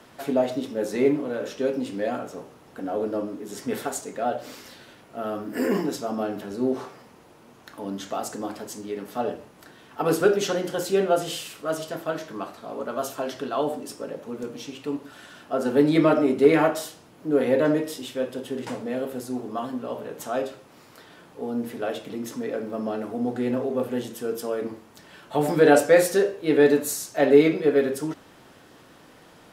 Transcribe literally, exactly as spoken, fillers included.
vielleicht nicht mehr sehen oder stört nicht mehr, also genau genommen ist es mir fast egal. Das war mal ein Versuch und Spaß gemacht hat es in jedem Fall. Aber es würde mich schon interessieren, was ich, was ich da falsch gemacht habe oder was falsch gelaufen ist bei der Pulverbeschichtung. Also wenn jemand eine Idee hat, nur her damit. Ich werde natürlich noch mehrere Versuche machen im Laufe der Zeit und vielleicht gelingt es mir irgendwann mal eine homogene Oberfläche zu erzeugen. Hoffen wir das Beste, ihr werdet es erleben, ihr werdet zuschauen.